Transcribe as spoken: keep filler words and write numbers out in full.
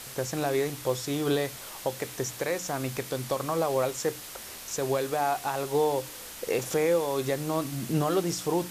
te hacen la vida imposible o que te estresan y que tu entorno laboral se, se vuelve a algo eh, feo, ya no, no lo disfrutas.